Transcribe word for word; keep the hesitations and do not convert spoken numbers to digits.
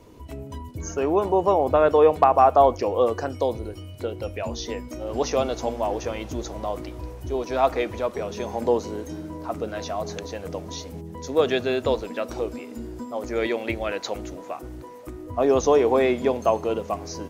水温部分我大概都用八八到九二，看豆子的 的, 的表现。呃，我喜欢的冲法，我喜欢一注冲到底，就我觉得它可以比较表现红豆丝它本来想要呈现的东西。除非我觉得这只豆子比较特别，那我就会用另外的冲煮法。然后有的时候也会用刀割的方式，